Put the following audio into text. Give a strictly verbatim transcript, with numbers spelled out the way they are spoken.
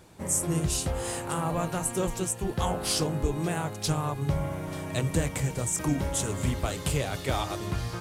nicht, aber das dürftest du auch schon bemerkt haben. Entdecke das Gute wie bei Kierkegaard.